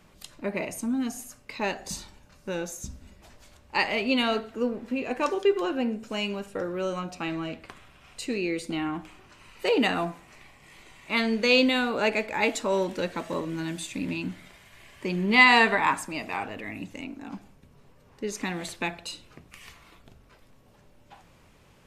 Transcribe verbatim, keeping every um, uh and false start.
Okay, so I'm gonna cut this. I, you know, a couple people I've been playing with for a really long time, like two years now. They know. And they know, like I, I told a couple of them that I'm streaming. They never ask me about it or anything, though. They just kind of respect